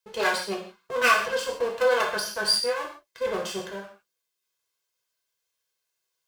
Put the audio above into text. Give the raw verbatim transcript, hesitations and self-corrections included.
clàssic. Un altre s'ocupa de la castració quirúrgica.